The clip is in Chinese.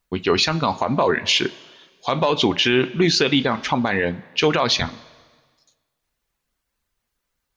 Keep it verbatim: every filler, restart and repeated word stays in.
有香港环保人士，环保组织绿色力量创办人周兆祥。